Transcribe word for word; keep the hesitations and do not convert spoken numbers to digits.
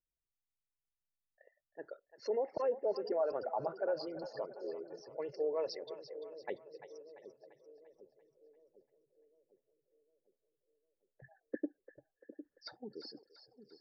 なんか、そのタイプの時もあれば、なんか甘辛ジンギスカンって言って、そこに唐辛子がちょっと入ってます。そうですよ。